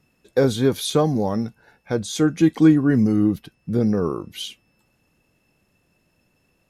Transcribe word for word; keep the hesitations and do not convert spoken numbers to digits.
as if someone had surgically removed the nerves.